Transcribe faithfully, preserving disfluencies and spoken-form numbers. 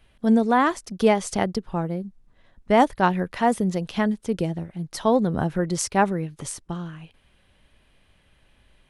When the last guest had departed, Beth got her cousins and Kenneth together and told them of her discovery of the spy.